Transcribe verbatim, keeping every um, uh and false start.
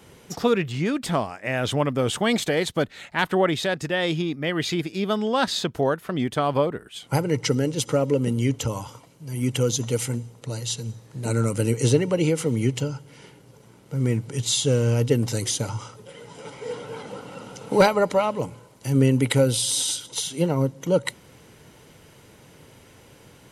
Included Utah as one of those swing states, but after what he said today, he may receive even less support from Utah voters. We're having a tremendous problem in Utah. Now, Utah is a different place, and I don't know if any, is anybody here from Utah? I mean, it's, uh, I didn't think so. We're having a problem. I mean, because, you know, look,